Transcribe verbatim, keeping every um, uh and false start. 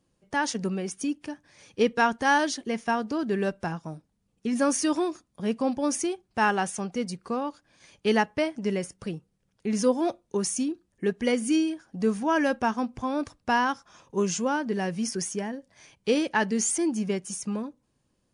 tâches domestiques et partagent les fardeaux de leurs parents. Ils en seront récompensés par la santé du corps et la paix de l'esprit. Ils auront aussi le plaisir de voir leurs parents prendre part aux joies de la vie sociale et à de sains divertissements